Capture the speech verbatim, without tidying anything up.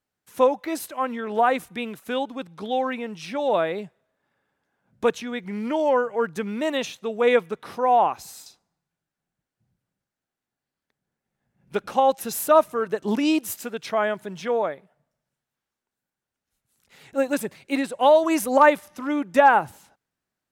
focused on your life being filled with glory and joy, but you ignore or diminish the way of the cross. The call to suffer that leads to the triumph and joy. Listen, it is always life through death.